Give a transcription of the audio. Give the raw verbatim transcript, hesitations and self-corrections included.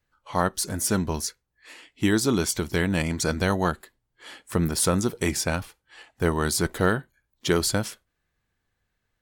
harps and cymbals. Here's a list of their names and their work. From the sons of Asaph, there were Zaccur, Joseph,